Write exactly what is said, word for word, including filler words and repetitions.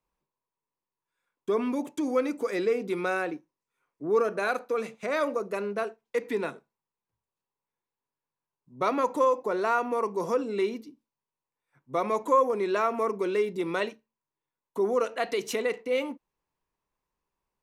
Tombouctou woni ko e leydi Mali, wuro dartol hewngo gandal epinal. Bamako ko laamorgo hol leydi. Bamako woni laamorgo leydi Mali, ko wuro ɗate cele ten